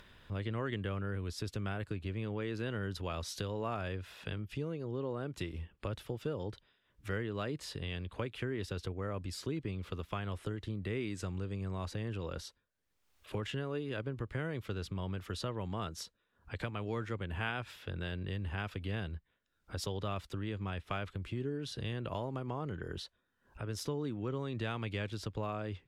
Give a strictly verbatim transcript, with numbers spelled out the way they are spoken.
Like an organ donor who was systematically giving away his innards while still alive, I'm feeling a little empty, but fulfilled, very light, and quite curious as to where I'll be sleeping for the final thirteen days I'm living in Los Angeles. Fortunately, I've been preparing for this moment for several months. I cut my wardrobe in half, and then in half again. I sold off three of my five computers and all of my monitors. I've been slowly whittling down my gadget supply,